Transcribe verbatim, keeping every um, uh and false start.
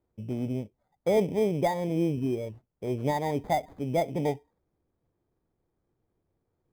obedient. Every dime you give is not only tax deductible,